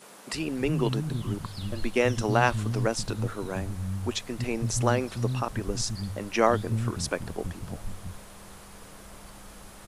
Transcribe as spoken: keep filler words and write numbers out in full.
Dean mingled in the group and began to laugh with the rest of the harangue, which contained slang for the populace and jargon for respectable people.